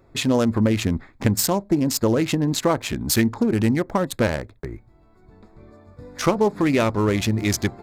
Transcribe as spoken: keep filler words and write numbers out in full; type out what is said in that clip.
additional information, consult the installation instructions included in your parts bag. Trouble-free operation is dependent